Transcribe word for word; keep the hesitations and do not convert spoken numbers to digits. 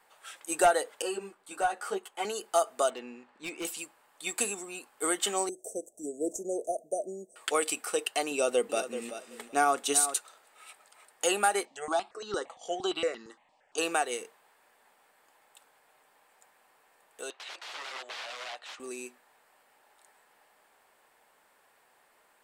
you gotta aim. You gotta click any up button. You if you you could re- originally click the original up button, or you could click any other button. Other button. Now just now, aim at it directly. Like hold it in. Aim at it. It'll take a little while actually.